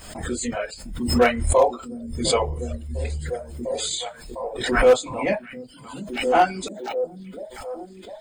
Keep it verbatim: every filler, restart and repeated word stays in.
because, you know, it's rain fog, result of this little person here. And